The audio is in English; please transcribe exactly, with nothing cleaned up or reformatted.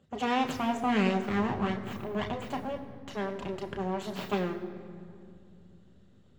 The giant closed their eyes all at once and were instantly turned into pillars of stone.